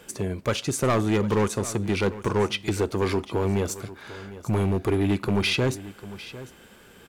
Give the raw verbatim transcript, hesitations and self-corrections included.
Почти сразу я бросился бежать прочь из этого жуткого места. К моему превеликому счастью,